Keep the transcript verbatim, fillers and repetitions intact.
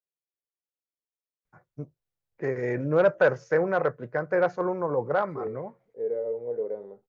Que no era per se una replicante, era solo un holograma, sí, ¿no? Era un holograma.